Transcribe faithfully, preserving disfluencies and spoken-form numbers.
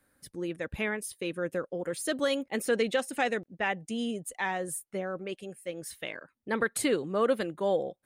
to believe their parents favored their older sibling, and so they justify their bad deeds as they're making things fair. Number two, motive and goal.